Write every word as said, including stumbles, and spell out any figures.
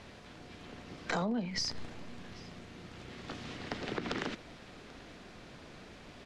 Always.